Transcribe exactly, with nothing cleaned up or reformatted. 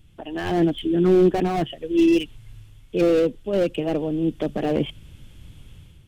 para nada no sirvió nunca, no va a servir, eh, puede quedar bonito para decir